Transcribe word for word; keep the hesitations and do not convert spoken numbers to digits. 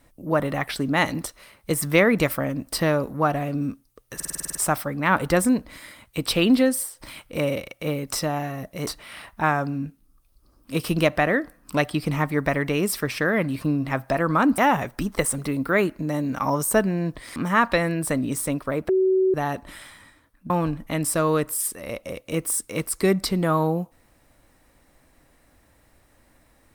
what it actually meant. It's very different to what I'm suffering now. It doesn't, it changes. It, it, uh, it, um, it can get better. Like you can have your better days for sure. And you can have better months. Yeah, I've beat this. I'm doing great. And then all of a sudden it happens and you sink right back to that bone. And so it's, it's, it's good to know